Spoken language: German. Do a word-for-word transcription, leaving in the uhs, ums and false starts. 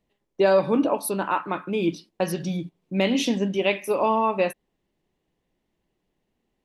der Hund auch so eine Art Magnet. Also die Menschen sind direkt so, oh, wer